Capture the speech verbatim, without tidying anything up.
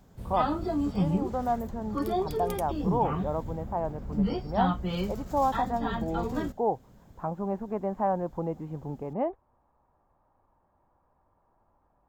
다음 정류장은 우러나는 편지 담당자 앞으로 여러분의 사연을 보내주시면 에디터와 사장이 모두 읽고 방송에 소개된 사연을 보내주신 분께는